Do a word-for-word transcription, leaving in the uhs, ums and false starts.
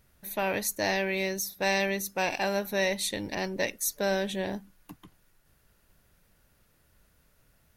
Forest areas varies by elevation and exposure.